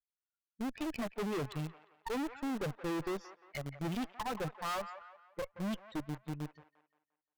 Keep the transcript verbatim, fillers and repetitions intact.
You can carefully again go through the folders and delete all the files that need to be deleted.